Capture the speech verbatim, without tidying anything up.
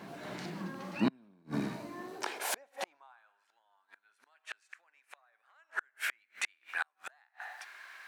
Mm. fifty miles long and as much as twenty-five hundred feet deep. Now that